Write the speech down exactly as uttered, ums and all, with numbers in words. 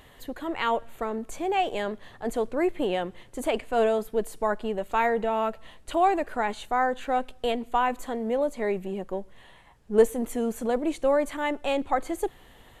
who come out from ten A M until three P M to take photos with Sparky the fire dog, tour the crashed fire truck and five ton military vehicle, listen to celebrity story time, and participate